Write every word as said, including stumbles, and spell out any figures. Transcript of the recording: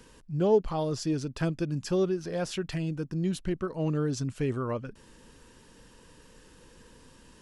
No policy is attempted until it is ascertained that the newspaper owner is in favor of it.